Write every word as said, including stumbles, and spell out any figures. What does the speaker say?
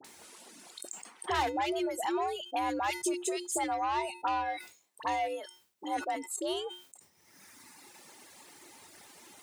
Hi, my name is Emily, and my two truths and a lie are I have been skiing